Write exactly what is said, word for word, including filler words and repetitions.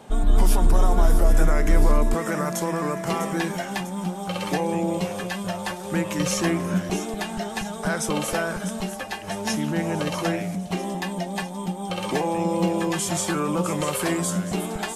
Put some bread on my back, then I gave her a perk and I told her to pop it. Whoa, make it shake. Act so fast, she making it quick. Whoa, she should've looked at my face.